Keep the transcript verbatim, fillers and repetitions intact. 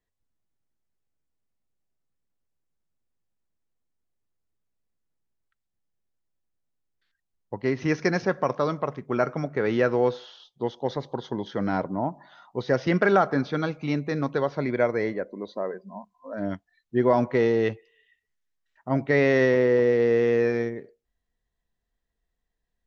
Ok, sí, es que en ese apartado en particular como que veía dos, dos cosas por solucionar, ¿no? O sea, siempre la atención al cliente no te vas a librar de ella, tú lo sabes, ¿no? Eh, digo, aunque, aunque